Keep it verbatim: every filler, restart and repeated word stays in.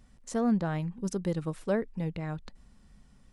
Celandine was a bit of a flirt, no doubt.